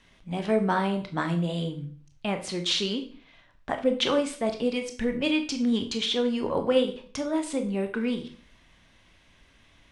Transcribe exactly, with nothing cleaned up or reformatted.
"Never mind my name," answered she, "but rejoice that it is permitted to me to show you a way to lessen your grief."